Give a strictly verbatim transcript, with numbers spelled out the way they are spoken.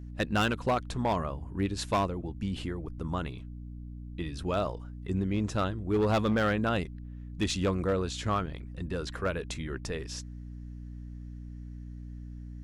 At nine o'clock tomorrow, Rita's father will be here with the money. It is well. In the meantime, we will have a merry night. This young girl is charming and does credit to your taste.